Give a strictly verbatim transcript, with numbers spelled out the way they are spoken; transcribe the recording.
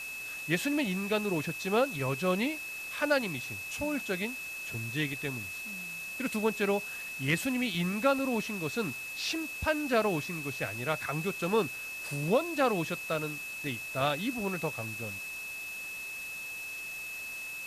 예수님은 인간으로 오셨지만 여전히 하나님이신 초월적인 존재이기 때문이죠. 그리고 두 번째로 예수님이 인간으로 오신 것은 심판자로 오신 것이 아니라 강조점은 구원자로 오셨다는 데 있다. 이 부분을 더 강조합니다.